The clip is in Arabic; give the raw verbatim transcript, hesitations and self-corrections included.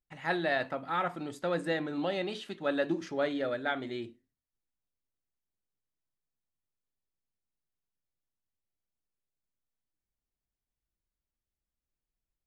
الحله. طب اعرف انه استوى ازاي؟ من الميه نشفت ولا ادوق شويه ولا اعمل ايه؟